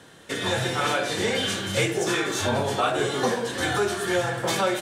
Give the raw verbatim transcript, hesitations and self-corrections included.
다같이 에이즈 많이 이뻐해주시면 감사하겠습니다.